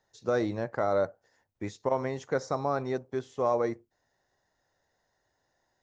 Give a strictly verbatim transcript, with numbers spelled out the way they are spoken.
isso daí, né, cara? Principalmente com essa mania do pessoal aí